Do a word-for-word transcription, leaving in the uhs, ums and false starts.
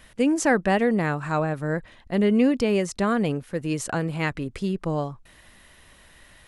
Things are better now, however, and a new day is dawning for these unhappy people.